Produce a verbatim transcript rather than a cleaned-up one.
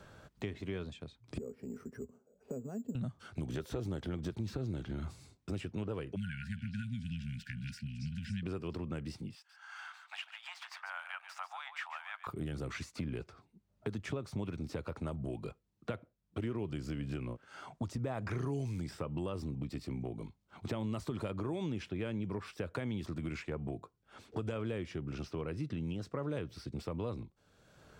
Ты серьезно сейчас? Я вообще не шучу. Сознательно? Ну, где-то сознательно, где-то несознательно. Значит, ну давай. Я про педагогику должен сказать два слова, потому что мне без этого трудно объяснить. Значит, есть у тебя рядом с собой человек, я не знаю, шести лет. Этот человек смотрит на тебя как на Бога. Так природой заведено. У тебя огромный соблазн быть этим Богом. У тебя он настолько огромный, что я не брошу в тебя камень, если ты говоришь, я Бог. Подавляющее большинство родителей не справляются с этим соблазном.